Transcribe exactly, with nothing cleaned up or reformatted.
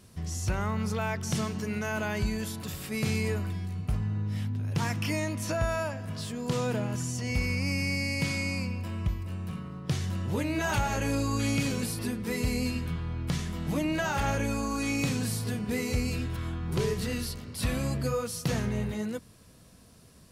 Sounds like something that I used to feel, but I can't touch what I see. We're not who we used to be. We're not who we used to be. We're just two ghosts standing in the